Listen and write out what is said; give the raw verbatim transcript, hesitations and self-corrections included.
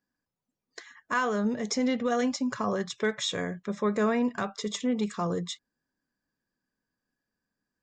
Allam attended Wellington College, Berkshire, before going up to Trinity College.